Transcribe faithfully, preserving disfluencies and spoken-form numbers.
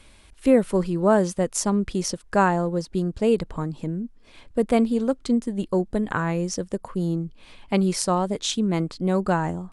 Fearful he was that some piece of guile was being played upon him, but then he looked into the open eyes of the queen, and he saw that she meant no guile.